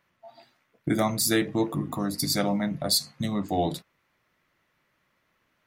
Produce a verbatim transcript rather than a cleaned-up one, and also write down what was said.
The Domesday Book records the settlement as "New Revolt".